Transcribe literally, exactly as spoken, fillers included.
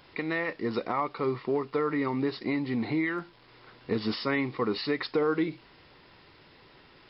Looking at is an Alco four thirty on this engine here. Is the same for the six thirty.